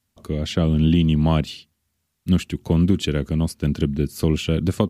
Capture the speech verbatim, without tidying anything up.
că așa în linii mari, nu știu, conducerea, că nu o să te întreb de Solskjaer. De fapt,